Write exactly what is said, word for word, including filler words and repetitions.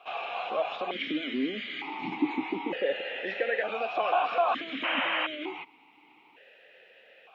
Oh, something for that rule. He's going to go to the toilet.